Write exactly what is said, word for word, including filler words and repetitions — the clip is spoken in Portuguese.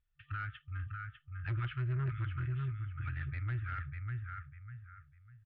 prático, né? Prático, né? Eu gosto de fazer na mão, mas é bem mais rápido, bem mais rápido, bem mais rápido, bem mais rápido.